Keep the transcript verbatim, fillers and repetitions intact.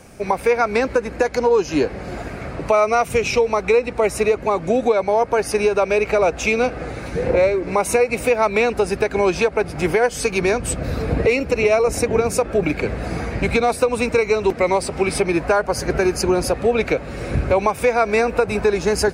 Uma ferramenta de tecnologia. O Paraná fechou uma grande parceria com a Google, é a maior parceria da América Latina, é uma série de ferramentas e tecnologia para diversos segmentos, entre elas segurança pública. E o que nós estamos entregando para a nossa Polícia Militar, para a Secretaria de Segurança Pública, é uma ferramenta de inteligência